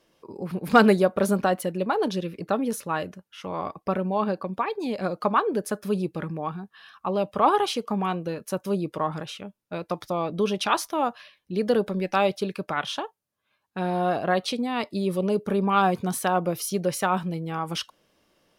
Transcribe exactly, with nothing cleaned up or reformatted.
в мене є презентація для менеджерів, і там є слайд, що перемоги компанії, команди – це твої перемоги, але програші команди – це твої програші. Тобто дуже часто лідери пам'ятають тільки перше речення, і вони приймають на себе всі досягнення важкого